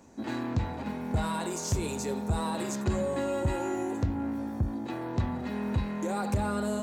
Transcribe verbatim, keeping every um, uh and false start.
Bodies change and bodies grow. You're gonna